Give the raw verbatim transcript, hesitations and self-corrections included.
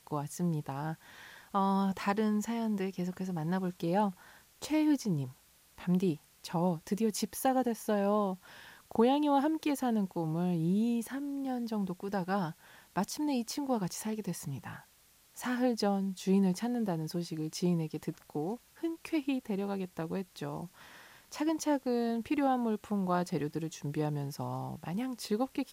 것 같습니다. 어, 다른 사연들 계속해서 만나볼게요. 최효진님, 밤디, 저 드디어 집사가 됐어요. 고양이와 함께 사는 꿈을 이, 삼 년 정도 꾸다가 마침내 이 친구와 같이 살게 됐습니다. 사흘 전 주인을 찾는다는 소식을 지인에게 듣고 흔쾌히 데려가겠다고 했죠. 차근차근 필요한 물품과 재료들을 준비하면서 마냥 즐겁게